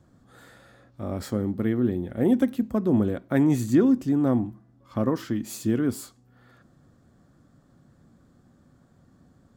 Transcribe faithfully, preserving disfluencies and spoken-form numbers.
о своем проявлении. Они таки подумали, а не сделать ли нам хороший сервис